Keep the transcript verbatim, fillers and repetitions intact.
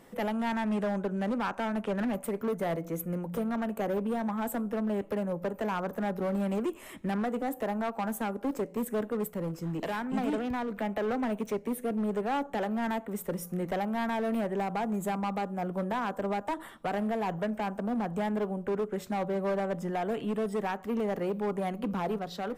తెలంగాణ మీద ఉంటుందని వాతావరణ కేంద్రం హెచ్చరికలు జారీ చేసింది. ముఖ్యంగా మనకి అరేబియా మహాసముద్రంలో ఏర్పడిన ఉపరితల ఆవర్తన ద్రోణి అనేది నెమ్మదిగా స్థిరంగా కొనసాగుతూ ఛత్తీస్గఢ్ కు విస్తరించింది. రానున్న ఇరవై నాలుగు గంటల్లో మనకి ఛత్తీస్గఢ్ మీదుగా తెలంగాణకు విస్తరిస్తుంది. తెలంగాణలోని ఆదిలాబాద్, నిజామాబాద్, నల్గొండ, ఆ తర్వాత వరంగల్ అర్బన్ ప్రాంతము, మధ్యాంధ్ర, గుంటూరు, కృష్ణా, ఉభయ గోదావరి జిల్లాలో ఈ రోజు రాత్రి లేదా రేపు ఉదయానికి భారీ వర్షాలు